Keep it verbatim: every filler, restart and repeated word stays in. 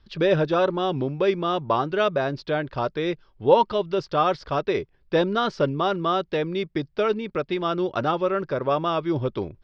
બે હજારમાં મુંબઈમાં બાંદ્રા બેન્ડસ્ટેન્ડ ખાતે વોક ઓફ ધ સ્ટાર્સ ખાતે તેમના સન્માનમાં તેમની પિત્તળની પ્રતિમાનું અનાવરણ કરવામાં આવ્યું હતું.